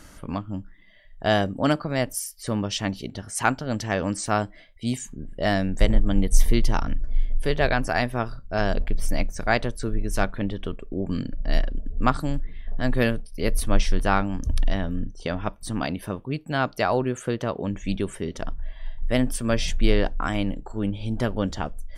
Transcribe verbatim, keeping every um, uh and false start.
machen. Ähm, und dann kommen wir jetzt zum wahrscheinlich interessanteren Teil, und zwar, wie ähm, wendet man jetzt Filter an? Filter ganz einfach, äh, gibt es einen extra Reiter dazu, wie gesagt, könnt ihr dort oben äh, machen. Dann könnt ihr jetzt zum Beispiel sagen, ähm, hier habt ihr zum einen die Favoriten, habt ihr Audiofilter und Videofilter. Wenn ihr zum Beispiel einen grünen Hintergrund habt,